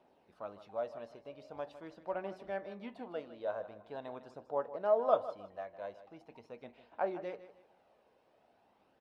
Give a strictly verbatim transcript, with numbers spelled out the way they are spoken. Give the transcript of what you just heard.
Before I let you go, I just want to say thank you so much for your support on Instagram and YouTube lately. Y'all have been killing it with the support, and I love seeing that, guys. Please take a second out of your day